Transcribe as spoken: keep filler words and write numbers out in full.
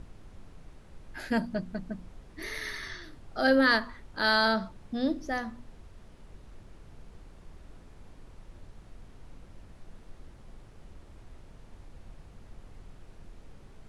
Ôi mà à, hử, sao?